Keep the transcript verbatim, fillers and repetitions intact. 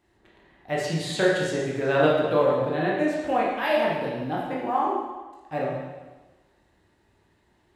as he searches it because I left the door open. And at this point, I have done nothing wrong. I don't